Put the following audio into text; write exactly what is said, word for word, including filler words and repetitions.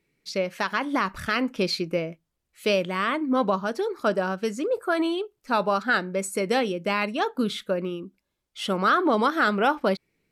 فقط لبخند کشیده. فعلا ما باهاتون خداحافظی میکنیم تا با هم به صدای دریا گوش کنیم. شما هم با ما همراه باشید.